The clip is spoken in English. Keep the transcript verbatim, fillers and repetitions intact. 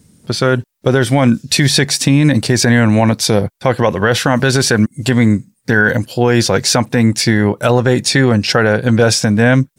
episode. But there's one, two sixteen, in case anyone wanted to talk about the restaurant business and giving their employees like something to elevate to and try to invest in them.